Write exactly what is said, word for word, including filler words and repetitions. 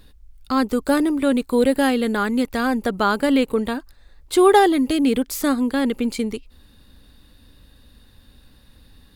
ఆ దుకాణంలోని కూరగాయల నాణ్యత అంత బాగా లేకుండా చూడాలంటే నిరుత్సాహంగా అనిపించింది.